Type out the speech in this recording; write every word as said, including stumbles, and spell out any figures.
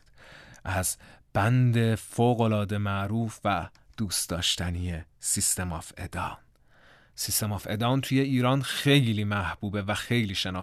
از بند فوق‌العاده معروف و دوست داشتنی سیستم آف ا داون. سیستم آف ا داون توی ایران خیلی محبوبه و خیلی شناخته